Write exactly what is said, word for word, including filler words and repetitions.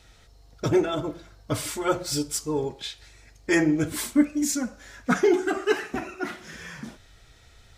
I know, I froze a torch in the freezer.